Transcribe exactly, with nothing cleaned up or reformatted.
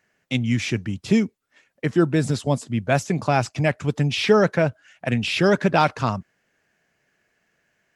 And you should be too. If your business wants to be best in class, connect with Insurica at insurica dot com.